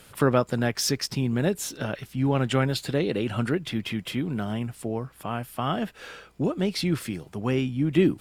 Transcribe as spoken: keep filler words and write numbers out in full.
for about the next sixteen minutes. Uh, if you want to join us today at eight hundred, two two two, nine four five five, what makes you feel the way you do?